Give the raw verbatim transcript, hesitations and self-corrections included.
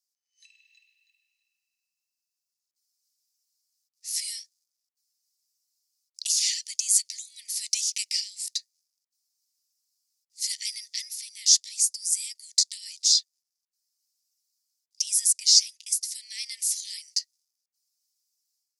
Für. Ich habe diese Blumen für dich gekauft. Für einen Anfänger sprichst du sehr gut Deutsch. Dieses Geschenk ist für meinen Freund.